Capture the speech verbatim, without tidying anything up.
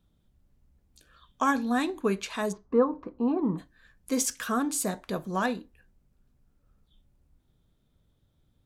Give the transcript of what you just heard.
Our language has built in this concept of light.